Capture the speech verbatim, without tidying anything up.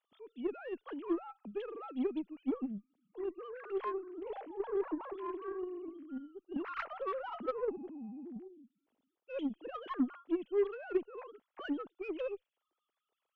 Sociedad Española de Radiodifusión. El programa y su realizador conocidos.